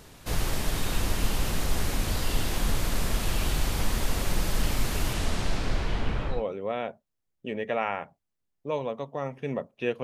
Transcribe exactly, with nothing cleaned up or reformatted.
โอ้หรือว่าอยู่ในกะลาโลกเราก็กว้างขึ้นแบบเจอคน